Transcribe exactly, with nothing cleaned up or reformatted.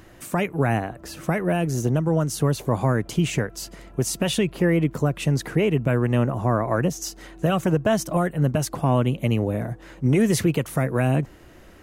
Fright Rags. Fright Rags is the number one source for horror t-shirts, with specially curated collections created by renowned horror artists. They offer the best art and the best quality anywhere. New this week at Fright Rag,